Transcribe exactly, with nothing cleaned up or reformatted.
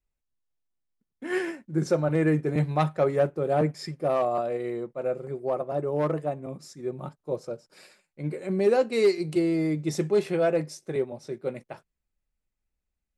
De esa manera y tenés más cavidad torácica eh, para resguardar órganos y demás cosas. En, me da que, que, que se puede llegar a extremos eh, con estas